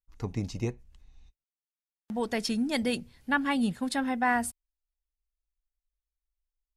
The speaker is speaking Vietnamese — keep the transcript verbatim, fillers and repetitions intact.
Thông tin chi tiết. Bộ Tài chính nhận định năm hai nghìn không trăm hai mươi ba